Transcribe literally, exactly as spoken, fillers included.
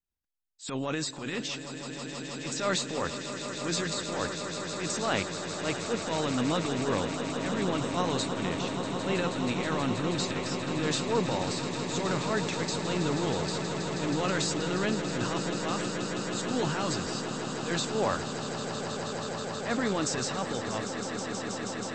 So what is Quidditch? It's our sport. Wizard sport. It's like, like football in the Muggle world. Everyone follows Quidditch, played up in the air on broomsticks, and there's four balls, sort of hard to explain the rules. And what are Slytherin and Hufflepuff? School houses. There's four. Everyone says Hufflepuff.